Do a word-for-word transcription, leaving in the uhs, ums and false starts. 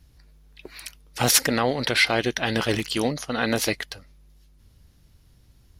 Was genau unterscheidet eine Religion von einer Sekte?